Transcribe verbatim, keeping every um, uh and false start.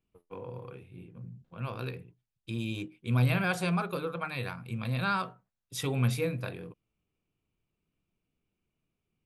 Oh, y, bueno, vale. Y, y mañana me vas a llamar de otra manera. Y mañana, según me sienta, yo.